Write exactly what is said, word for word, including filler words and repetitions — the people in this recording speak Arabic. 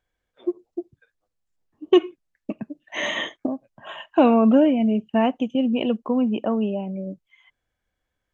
هو الموضوع يعني ساعات كتير بيقلب كوميدي قوي يعني.